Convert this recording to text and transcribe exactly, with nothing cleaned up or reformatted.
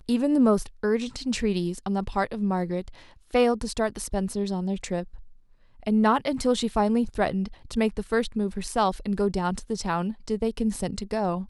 Even the most urgent entreaties on the part of Margaret failed to start the Spencers on their trip, and not until she finally threatened to make the first move herself and go down to the town did they consent to go.